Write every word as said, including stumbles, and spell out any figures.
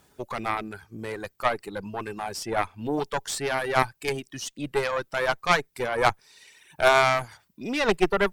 mukanaan meille kaikille moninaisia muutoksia ja kehitysideoita ja kaikkea. Ja, ää, mielenkiintoinen